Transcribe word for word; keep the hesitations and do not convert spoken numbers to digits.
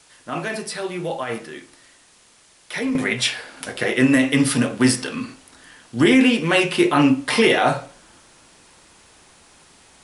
Now I'm going to tell you what I do. Cambridge, okay, in their infinite wisdom, really make it unclear